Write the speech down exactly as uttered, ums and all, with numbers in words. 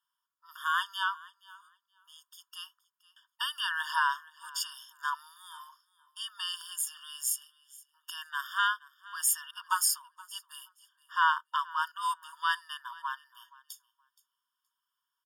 nha n'ikike. E nyere ha uche na mmụọ ime ihe ziri ezi nke na ha kwesịrị ịgbaso ibe ha agwa n'obi nwanne na nwanne.